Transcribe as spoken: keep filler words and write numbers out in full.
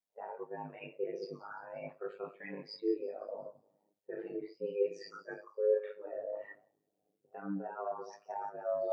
that we're going to make this my personal training studio. So if you see it's equipped with dumbbells, cowbells,